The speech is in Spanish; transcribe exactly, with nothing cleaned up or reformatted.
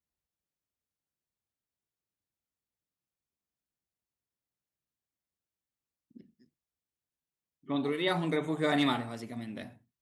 Construirías un refugio de animales, básicamente.